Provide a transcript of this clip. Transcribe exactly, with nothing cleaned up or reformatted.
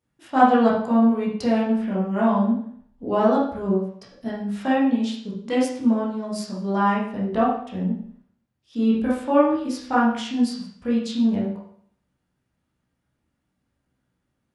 Father Lacombe returned from Rome, well approved and furnished with testimonials of life and doctrine. He performed his functions of preaching and